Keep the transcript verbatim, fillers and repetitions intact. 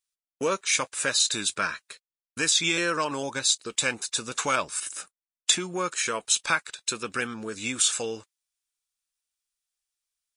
Workshop Fest is back. This year on August the tenth to the twelfth. Two workshops packed to the brim with useful,